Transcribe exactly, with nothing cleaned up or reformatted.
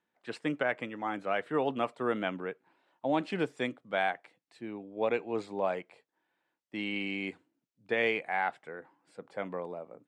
Just think back in your mind's eye. If you're old enough to remember it, I want you to think back to what it was like the day after September eleventh.